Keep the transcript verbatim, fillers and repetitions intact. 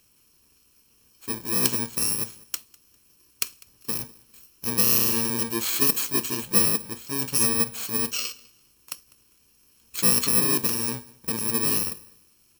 for Division five. Okay. And then the six, which is the, the full-time six, so it's all the way down, and then that.